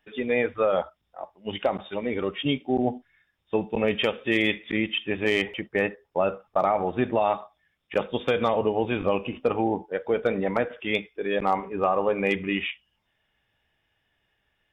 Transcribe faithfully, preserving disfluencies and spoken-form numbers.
z já tomu říkám silných ročníků, jsou to nejčastěji tři, čtyři či pět let stará vozidla. Často se jedná o dovozy z velkých trhů, jako je ten německý, který je nám i zároveň nejblíž.